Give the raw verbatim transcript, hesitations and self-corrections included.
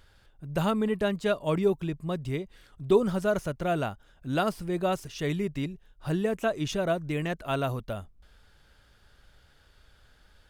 दहा मिनिटांच्या ऑडिओ क्लिपमध्ये दोन हजार सतराला लास वेगास शैलीतील हल्ल्याचा इशारा देण्यात आला होता.